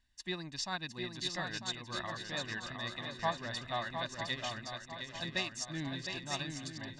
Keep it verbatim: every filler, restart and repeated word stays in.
It's feeling decidedly discouraged over our failure to make any progress with our investigations, and Bates' news did not interest me.